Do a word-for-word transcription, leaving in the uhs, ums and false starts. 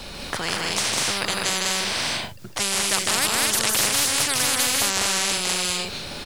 cleaning. So the, the art was essentially created by